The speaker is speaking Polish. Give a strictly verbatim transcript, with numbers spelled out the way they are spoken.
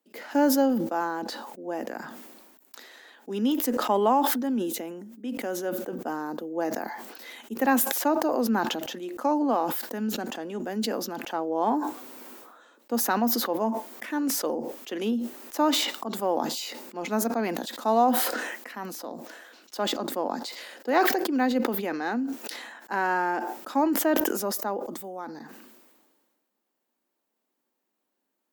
because of bad weather. We need to call off the meeting because of the bad weather. I teraz co to oznacza? Czyli call off w tym znaczeniu będzie oznaczało to samo co słowo cancel, czyli coś odwołać. Można zapamiętać call off, cancel, coś odwołać. To jak w takim razie powiemy, e, koncert został odwołany.